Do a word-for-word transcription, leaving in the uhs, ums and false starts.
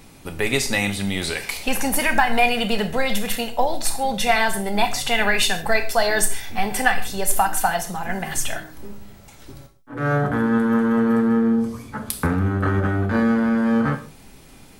the biggest names in music. He's considered by many to be the bridge between old school jazz and the next generation of great players, and tonight he is Fox five's Modern Master.